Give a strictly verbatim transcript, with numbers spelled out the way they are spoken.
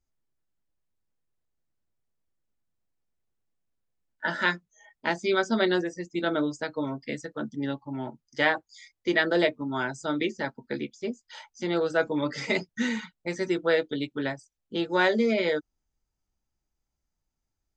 Ajá, así más o menos de ese estilo me gusta como que ese contenido como ya tirándole como a zombies, a apocalipsis, sí me gusta como que ese tipo de películas. Igual de,